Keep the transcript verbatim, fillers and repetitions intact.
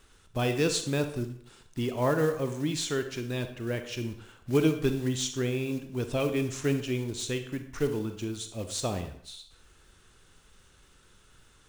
By this method, the ardor of research in that direction would have been restrained without infringing the sacred privileges of science.